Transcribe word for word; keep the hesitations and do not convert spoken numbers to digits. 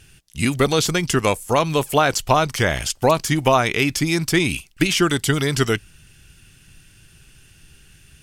You've been listening to the From the Flats podcast, brought to you by A T and T. Be sure to tune in to the